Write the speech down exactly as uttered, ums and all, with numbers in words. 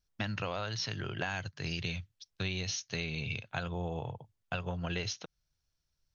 Me han robado el celular, te diré. Estoy este algo algo molesto.